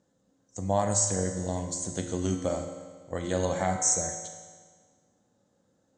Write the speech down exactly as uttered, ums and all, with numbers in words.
The monastery belongs to the Gelupa, or Yellow Hat sect.